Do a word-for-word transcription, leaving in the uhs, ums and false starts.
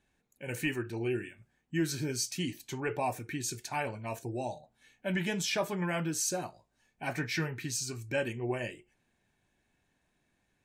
In a fevered delirium, he uses his teeth to rip off a piece of tiling off the wall, and begins shuffling around his cell, after chewing pieces of bedding away.